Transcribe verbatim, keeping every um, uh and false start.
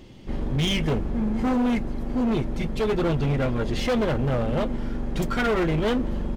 미드, 음. 흠이, 흠이 뒤쪽에 들어온 등이라고 하죠. 시험에 안 나와요. 두 칸을 올리면